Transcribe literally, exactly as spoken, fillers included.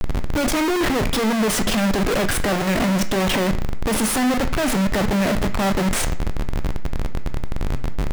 The attendant who had given this account of the ex-governor and his daughter was the son of the present governor of the province.